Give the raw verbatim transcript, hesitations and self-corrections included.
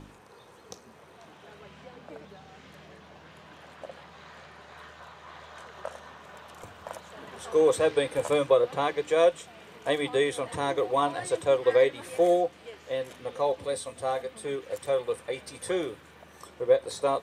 Scores have been confirmed by the target judge. Amy Dees on target one has a total of eighty-four, and Nicole Pless on target two a total of eighty-two. We're about to start